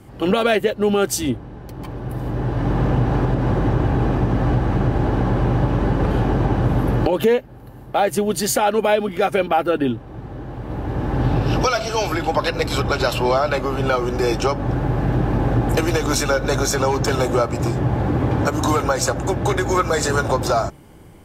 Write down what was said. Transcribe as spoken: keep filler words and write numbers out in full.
On doit pas être nous mentir. Ok? Si vous dites ça, nous pas qui fait battre d'elle. Voilà qui on voulait qu'on paquet qui sont dans la diaspora, nèg vinn là vinn des jobs. Et puis négocier négocier dans hôtel nèg habiter. Et puis gouvernement ici, côté gouvernement ici vient comme ça.